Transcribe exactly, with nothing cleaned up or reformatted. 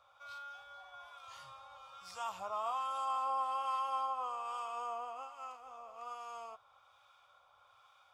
زهرا